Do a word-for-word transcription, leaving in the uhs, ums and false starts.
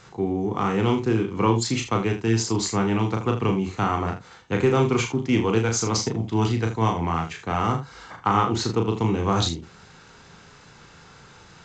a jenom ty vroucí špagety s tou slaninou takhle promícháme. Jak je tam trošku té vody, tak se vlastně utvoří taková omáčka a už se to potom nevaří.